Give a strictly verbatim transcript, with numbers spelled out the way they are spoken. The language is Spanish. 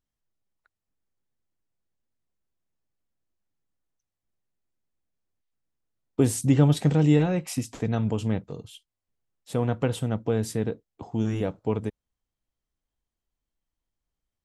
Pues digamos que en realidad existen ambos métodos. O sea, una persona puede ser judía por